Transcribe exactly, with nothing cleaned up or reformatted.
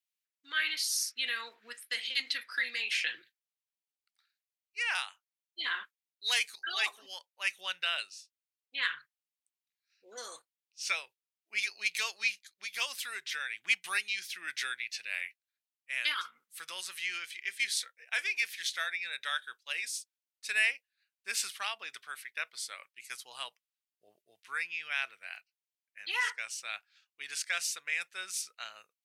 Minus, you know, with the hint of cremation. Yeah. Yeah. Like, oh. like, like one does. Yeah. Ugh. So we we go we we go through a journey. We bring you through a journey today, and yeah. for those of you, if you if you, I think if you're starting in a darker place today, this is probably the perfect episode because we'll help. We'll we'll bring you out of that and yeah. discuss. Uh, we discuss Samantha's uh,